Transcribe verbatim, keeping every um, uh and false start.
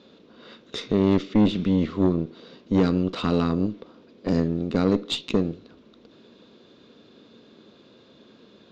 Crayfish Beehoon, Yam Talam, and Garlic Chicken.